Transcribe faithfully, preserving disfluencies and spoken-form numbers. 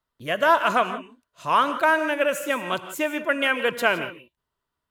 यदा अहं हाङ्ग्काङ्ग् नगरस्य मत्स्यविपण्यां गच्छामि